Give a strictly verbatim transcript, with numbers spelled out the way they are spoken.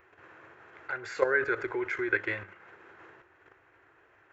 I'm sorry to have to go through it again.